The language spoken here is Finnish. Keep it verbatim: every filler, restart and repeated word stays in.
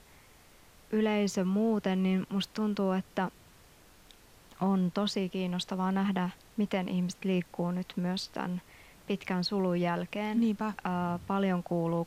yleisö muuten, niin musta tuntuu, että on tosi kiinnostavaa nähdä, miten ihmiset liikkuu nyt myös tämän pitkän sulun jälkeen. Niinpä. Ää, paljon kuuluu